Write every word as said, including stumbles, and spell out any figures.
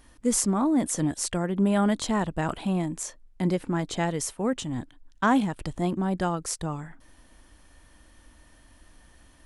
This small incident started me on a chat about hands, and if my chat is fortunate, I have to thank my dog Star.